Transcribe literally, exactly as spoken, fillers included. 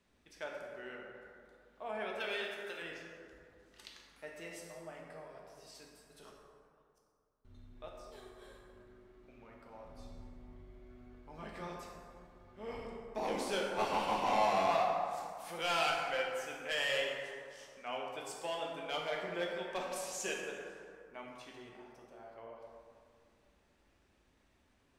Iets gaat er gebeuren. Oh hey, wat hebben we hier te lezen? Het is, oh my god, het is het, het is... Wat? Oh my god. Oh my god. Pauze! Vraag mensen, hey. Nou wordt het spannend en nou ga ik hem lekker op pauze zetten. Nou moet jullie een aantal dagen hoor.